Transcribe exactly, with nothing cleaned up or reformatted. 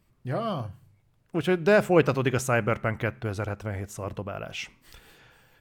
Ja. Úgyhogy, de folytatódik a Cyberpunk kétezer-hetvenhét szardobálás.